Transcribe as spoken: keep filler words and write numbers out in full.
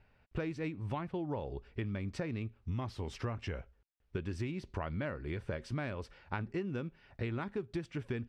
plays a vital role in maintaining muscle structure. The disease primarily affects males, and in them, a lack of dystrophin